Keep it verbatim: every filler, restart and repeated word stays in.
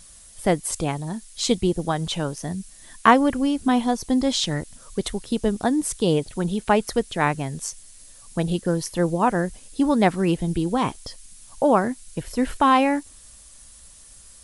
said Stana, should be the one chosen, I would weave my husband a shirt which will keep him unscathed when he fights with dragons. When he goes through water, he will never even be wet. Or, if through fire...